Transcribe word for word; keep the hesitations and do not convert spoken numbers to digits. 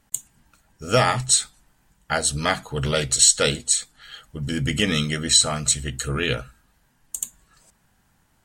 That, as Mach would later state, would be the beginning of his scientific career.